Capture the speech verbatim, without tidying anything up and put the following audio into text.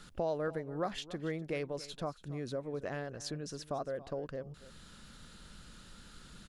Paul Irving rushed to Green Gables to talk the news over with Anne as soon as his father had told him.